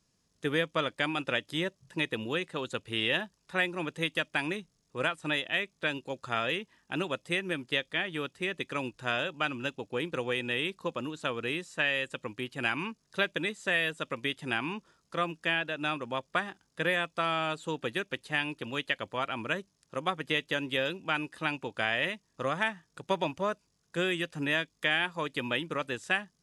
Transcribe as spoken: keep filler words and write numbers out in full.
ទិវាពលកម្មអន្តរជាតិថ្ងៃទីមួយខែឧសភាថ្លែងក្នុងពិធីចាត់តាំងនេះរស្មីឯកត្រឹងកុកខើយអនុប្រធានមេបញ្ជាការយោធាទីក្រុងថើបានរំលឹកប្រគួយប្រវេណីខួបអនុស្សាវរីយ៍សែសិប7ឆ្នាំក្លែតពីនេះសែសិប7ឆ្នាំក្រុមការដឹកនាំរបស់បកក្រែតស៊ូប្រយុទ្ធប្រឆាំងជាមួយចក្រពត្តិអាមេរិករបស់ប្រជាជនយើងបានខ្លាំងពូកែរហ័សកពស់បំផុតគឺយុទ្ធនាការហូរចំណេញប្រវត្តិសាស្ត្រ